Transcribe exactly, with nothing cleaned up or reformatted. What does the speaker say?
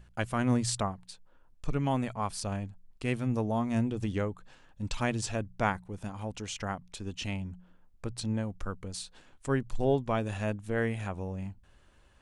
I finally stopped, put him on the offside, gave him the long end of the yoke, and tied his head back with that halter strap to the chain, but to no purpose, for he pulled by the head very heavily.